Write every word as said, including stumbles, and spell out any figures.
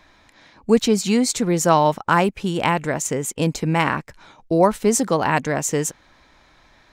which is used to resolve I P addresses into M A C or physical addresses